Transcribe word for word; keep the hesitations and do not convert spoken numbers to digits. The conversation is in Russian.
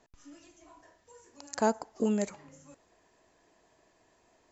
как умер